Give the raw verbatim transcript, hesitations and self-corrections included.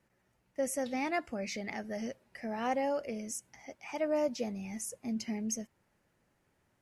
The savanna portion of the Cerrado is heterogeneous in terms of